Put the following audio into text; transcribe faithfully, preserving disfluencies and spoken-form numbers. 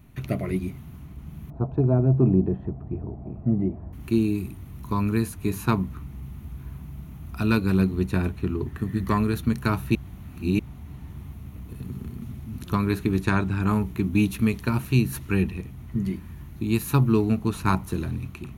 सत्ता पड़ेगी। सबसे ज़्यादा तो लीडरशिप की होगी जी, कि कांग्रेस के सब अलग अलग विचार के लोग, क्योंकि कांग्रेस में काफ़ी कांग्रेस की विचारधाराओं के बीच में काफ़ी स्प्रेड है जी, तो ये सब लोगों को साथ चलाने की